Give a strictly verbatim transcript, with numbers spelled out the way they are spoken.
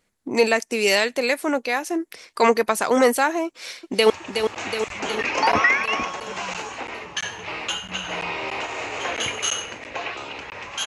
En la actividad del teléfono que hacen, como que pasa un mensaje de un, de un, de un, de un, de un, de un-